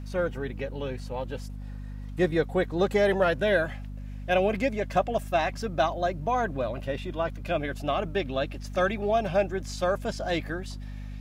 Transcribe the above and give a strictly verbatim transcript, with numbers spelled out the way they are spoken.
surgery to get loose. So I'll just give you a quick look at him right there. And I want to give you a couple of facts about Lake Bardwell in case you'd like to come here. It's not a big lake. It's thirty-one hundred surface acres.